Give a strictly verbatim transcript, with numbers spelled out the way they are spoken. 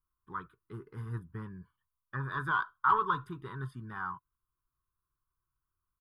like it, it has been as as I I would like take the N F C now